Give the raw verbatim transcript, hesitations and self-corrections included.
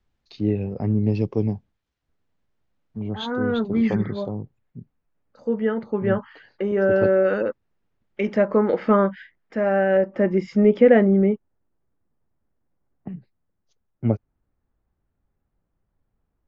qui est euh, animé japonais. Genre, j'étais, Ah j'étais oui, je fan de ça. vois. Trop bien, trop Mm. bien. Et C'est très... euh, et t'as comme, enfin, t'as t'as dessiné quel animé? Moi,